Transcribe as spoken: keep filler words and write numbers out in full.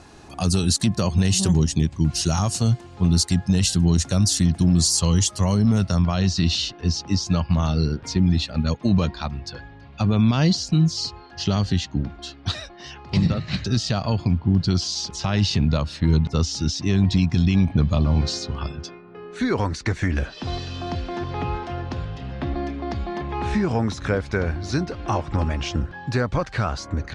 Also es gibt auch Nächte, ja. wo ich nicht gut schlafe und es gibt Nächte, wo ich ganz viel dummes Zeug träume. Dann weiß ich, es ist nochmal ziemlich an der Oberkante. Aber meistens schlafe ich gut. Und das ist ja auch ein gutes Zeichen dafür, dass es irgendwie gelingt, eine Balance zu halten. Führungsgefühle. Führungskräfte sind auch nur Menschen. Der Podcast mit